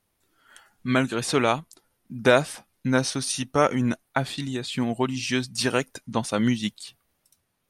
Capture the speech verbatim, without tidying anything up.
Malgré cela, Daft n'associe pas une affiliation religieuse directe dans sa musique.